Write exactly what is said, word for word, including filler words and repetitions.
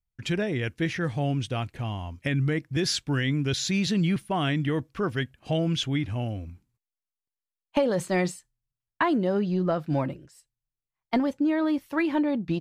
today at Fisher Homes dot com and make this spring the season you find your perfect home sweet home. Hey listeners, I know you love mornings. And with nearly three hundred B